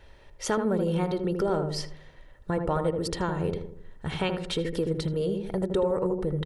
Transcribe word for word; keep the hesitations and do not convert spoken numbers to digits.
Somebody handed me gloves. My bonnet was tied, a handkerchief given to me, and the door opened.